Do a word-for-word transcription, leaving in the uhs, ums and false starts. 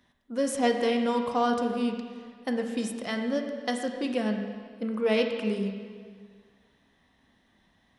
This had they no call to heed, and the feast ended as it began, in great glee.